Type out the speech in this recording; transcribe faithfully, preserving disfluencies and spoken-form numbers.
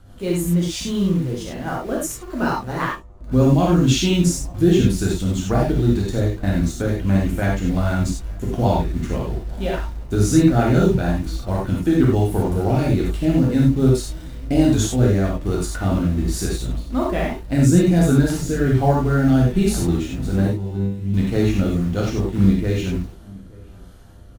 is machine vision. Uh, let's talk about that. Well, modern machine vision systems rapidly detect and inspect manufacturing lines for quality control. Yeah. The Zynq I O banks are configurable for a variety of camera inputs and display outputs common in these systems. Okay. And Zynq has the necessary hardware and I P solutions enabling communication over industrial communication